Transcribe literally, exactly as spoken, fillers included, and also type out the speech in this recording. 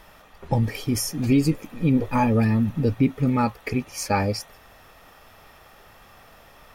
On his visit in Iran, the diplomat criticized